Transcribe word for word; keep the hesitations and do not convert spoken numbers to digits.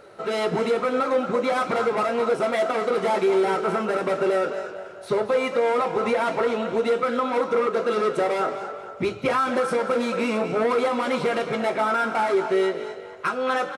പുതിയ പെണ്ണും പുതിയ ആപ്പിളക്ക് പറഞ്ഞു സമയത്ത് ഔത്രജാഗിയില്ലാത്ത സന്ദർഭത്തില് സ്വബൈത്തോളം പുതിയ ആപ്പിളയും പുതിയ പെണ്ണും ഔത്രൊഴുക്കത്തിൽ വെച്ചറ പിറ്റാണ്ട് സ്വബൈക്ക് പോയ മനുഷ്യരെ പിന്നെ കാണാണ്ടായിട്ട് അങ്ങനെ